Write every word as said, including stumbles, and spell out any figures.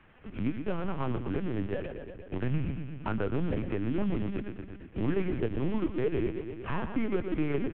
ஈடான ஆளுக்குள்ள நுழைஞ்சாரு. உடனே அந்த ரூம் லைட் எல்லாம் முடிஞ்சது. உள்ள இருந்த நூறு பேரு ஹாப்பி பர்த்டே